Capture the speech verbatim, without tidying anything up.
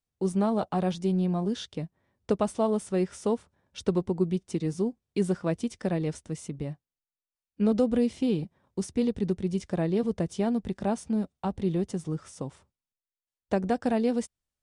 узнала о рождении малышки, то послала своих сов, чтобы погубить Терезу и захватить королевство себе. Но добрые феи успели предупредить королеву Татьяну Прекрасную о прилете злых сов. Тогда королева